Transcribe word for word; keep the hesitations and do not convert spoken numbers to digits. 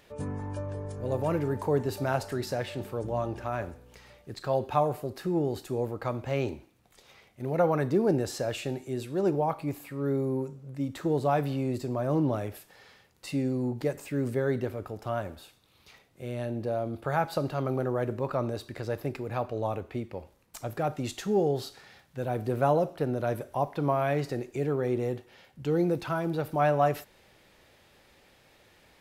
Well, I've wanted to record this mastery session for a long time. It's called Powerful Tools to Overcome Pain. And what I want to do in this session is really walk you through the tools I've used in my own life to get through very difficult times. And um, perhaps sometime I'm going to write a book on this because I think it would help a lot of people. I've got these tools that I've developed and that I've optimized and iterated during the times of my life